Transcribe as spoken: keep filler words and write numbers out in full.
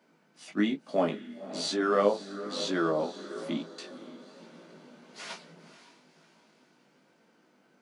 three point zero zero feet.